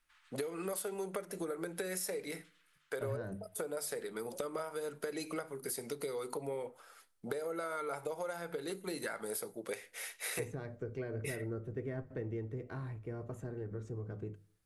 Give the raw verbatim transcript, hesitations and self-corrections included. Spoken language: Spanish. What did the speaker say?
Yo no soy muy particularmente de series, pero Ajá. esta suena serie. Me gusta más ver películas porque siento que voy como, veo la- las dos horas de película y ya me desocupé. Exacto, claro, claro, no te, te queda pendiente, ay, ¿qué va a pasar en el próximo capítulo?